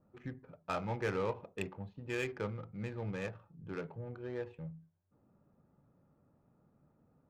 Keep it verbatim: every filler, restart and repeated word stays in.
occupe à Mangalore est considérée comme maison mère de la congrégation.